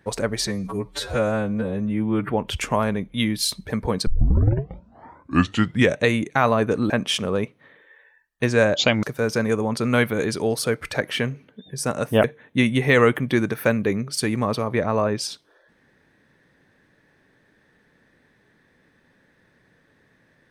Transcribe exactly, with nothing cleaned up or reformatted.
almost every single turn, and you would want to try and use pinpoints. It's just yeah, a ally that intentionally is a same. If there's any other ones, and Nova is also protection. Is that a thing? Yep. Your, your hero can do the defending, so you might as well have your allies.